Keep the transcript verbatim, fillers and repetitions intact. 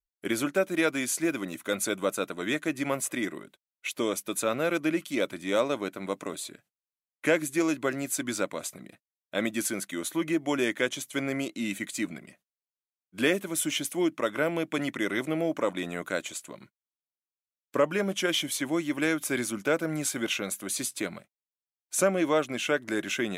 Результаты ряда исследований в конце двадцатого века демонстрируют, что стационары далеки от идеала в этом вопросе. Как сделать больницы безопасными, а медицинские услуги более качественными и эффективными? Для этого существуют программы по непрерывному управлению качеством. Проблемы чаще всего являются результатом несовершенства системы. Самый важный шаг для решения